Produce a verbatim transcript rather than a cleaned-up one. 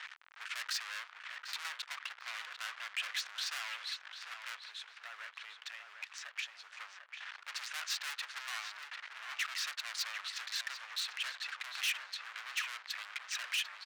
reflexio is not occupied about objects themselves for the purpose of directly obtaining conceptions of them, but is that state of the mind in which we set ourselves to discover the subjective conditions under which we obtain conceptions.